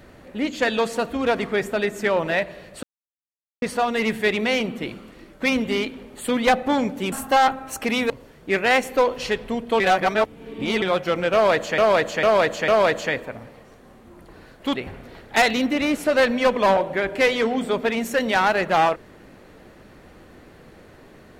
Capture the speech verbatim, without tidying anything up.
Lì c'è l'ossatura di questa lezione, ci sono i riferimenti, quindi sugli appunti basta scrivere, il resto c'è tutto, io lo aggiornerò, eccetera, eccetera, eccetera, eccetera. Tutti. È l'indirizzo del mio blog che io uso per insegnare da